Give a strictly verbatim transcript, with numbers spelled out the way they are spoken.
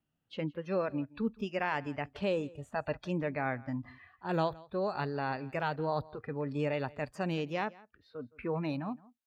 cento giorni, tutti i gradi da K, che sta per kindergarten, all'otto, al grado otto, che vuol dire la terza media, più o meno,